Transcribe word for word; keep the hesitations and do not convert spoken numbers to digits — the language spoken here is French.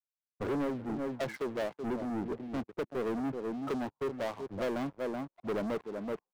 Rinaldi acheva l'église cinq heures trente commencée par Valin de la Motte.